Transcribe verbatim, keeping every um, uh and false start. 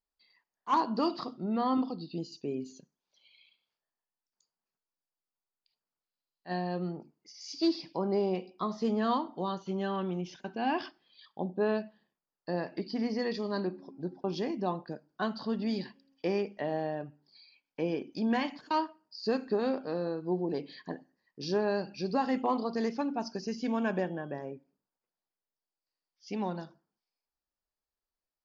à d'autres membres du TwinSpace. Euh, si on est enseignant ou enseignant administrateur, on peut euh, utiliser le journal de, pro de projet, donc introduire et, euh, et y mettre ce que euh, vous voulez. Alors, je, je dois répondre au téléphone parce que c'est Simona Bernabei. Simona.